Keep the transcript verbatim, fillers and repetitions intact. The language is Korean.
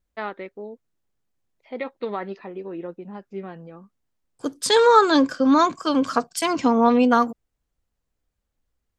해야 되고, 체력도 많이 갈리고 이러긴 하지만요. 그치만은 그만큼 값진 경험이라고